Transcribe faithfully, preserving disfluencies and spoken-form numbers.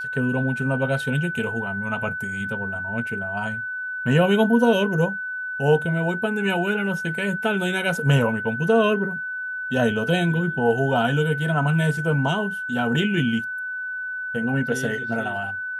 Si es que duro mucho en las vacaciones, yo quiero jugarme una partidita por la noche, la vaina. Me llevo mi computador, bro. O que me voy pan de mi abuela, no sé qué es tal, no hay nada que hacer. Me llevo mi computador, bro. Y ahí lo tengo y Sí, puedo jugar ahí lo que quiera. Nada más necesito el mouse y abrirlo y listo. Tengo mi sí, P C sí, gamer a la sí. mano.